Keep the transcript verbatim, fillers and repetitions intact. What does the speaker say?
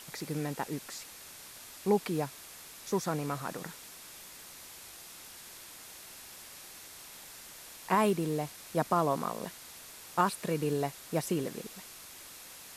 kaksikymmentäyksi. Lukija Susani Mahadura. Äidille ja Palomalle, Astridille ja Silville.